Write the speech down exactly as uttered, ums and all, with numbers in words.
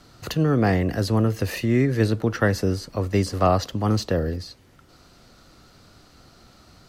often remain as one of the few visible traces of these vast monasteries.